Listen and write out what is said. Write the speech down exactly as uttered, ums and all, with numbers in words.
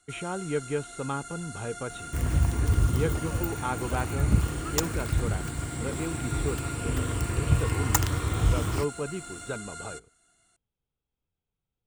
विशाल यज्ञ समापन भएपछि यज्ञको आगोबाट एउटा छोरा र एउटी छोरी पृष्ठभूमि र द्रौपदीको जन्म भयो।